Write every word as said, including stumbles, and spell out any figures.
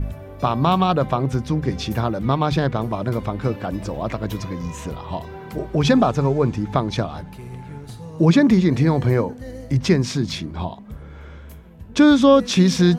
把妈妈的房子租给其他人，妈妈现在想把那个房客赶走啊，大概就这个意思了哈。我我先把这个问题放下来，我先提醒听众朋友一件事情哈，就是说其实